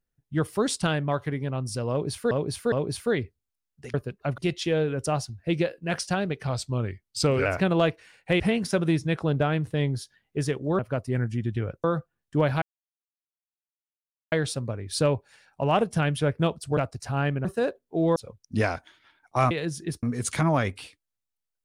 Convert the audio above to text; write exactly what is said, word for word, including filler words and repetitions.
Your first time marketing it on Zillow is free. Is free. Is free. They worth it. I'll get you. That's awesome. Hey, get next time it costs money. So yeah. It's kind of like, hey, paying some of these nickel and dime things, is it worth? I've got the energy to do it, or do I hire? hire somebody? So a lot of times you're like, no, it's worth the time and with it, or so. Yeah. Um, is, is, it's kind of like,